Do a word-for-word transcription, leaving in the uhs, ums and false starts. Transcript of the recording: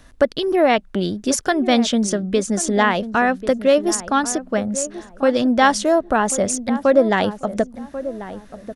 But indirectly, these conventions of business life are of the gravest consequence for the industrial process and for the life of the